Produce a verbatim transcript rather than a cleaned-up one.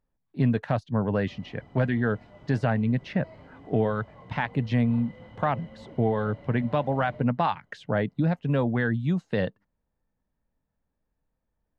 in the customer relationship, whether you're designing a chip or packaging products or putting bubble wrap in a box, right? You have to know where you fit